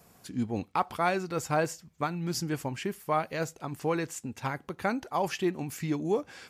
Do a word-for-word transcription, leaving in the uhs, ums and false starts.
Übung. Abreise, das heißt, wann müssen wir vom Schiff, war erst am vorletzten Tag bekannt. Aufstehen um vier Uhr.